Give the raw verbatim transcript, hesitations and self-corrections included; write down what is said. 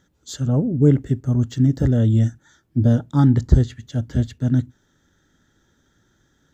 ስራው ዌል ፔፐሮችን የተለያየ በአንድ ተች ብቻ ተች በነክ